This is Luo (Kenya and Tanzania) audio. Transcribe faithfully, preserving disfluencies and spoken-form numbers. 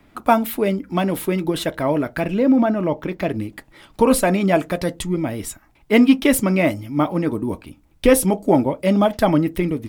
bang' fweny mane ofweny go Shakahola kar lemo mane olokre kar nek, koro sani inyal kata twe maesa. En gi kes mang'eny ma onego duoki. Kes mokwongo en mar tamo nyithindo dhi